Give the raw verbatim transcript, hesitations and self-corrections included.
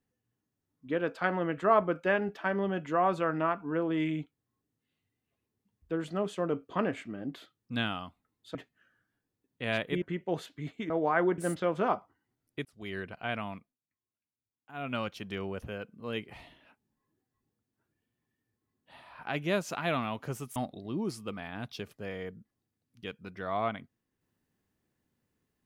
get a time limit draw, but then time limit draws are not really, there's no sort of punishment. No. So yeah, it, people speed, you know, why would themselves up? It's weird. I don't, I don't know what you do with it. Like, I guess, I don't know, because it's don't lose the match if they get the draw and it